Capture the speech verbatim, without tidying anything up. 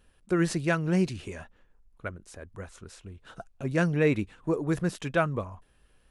"There is a young lady here," Clement said breathlessly. "A young lady w with Mister Dunbar."